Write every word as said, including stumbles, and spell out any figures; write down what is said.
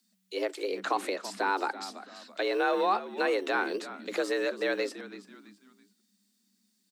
You have to get your coffee at Starbucks. But you know what? No, you don't, because there are these